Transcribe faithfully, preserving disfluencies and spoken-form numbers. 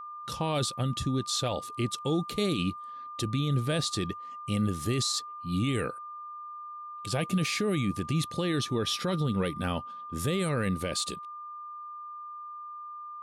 cause unto itself. It's okay to be invested in this year. Because I can assure you that these players who are struggling right now, they are invested.